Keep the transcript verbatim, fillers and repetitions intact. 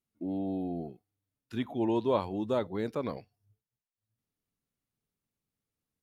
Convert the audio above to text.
o Tricolor do Arruda aguenta, não.